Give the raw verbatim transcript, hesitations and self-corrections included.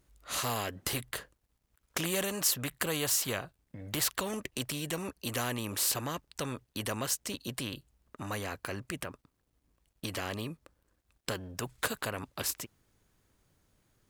हा धिक्! Clearance विक्रयस्य discount इतीदम् इदानीं समाप्तम् इदमस्ति इति मया कल्पितम्, इदानीं तत् दुःखकरम् अस्ति।